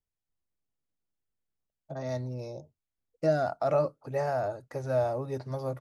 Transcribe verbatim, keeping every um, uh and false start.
يعني لها آراء ولها كذا وجهة نظر.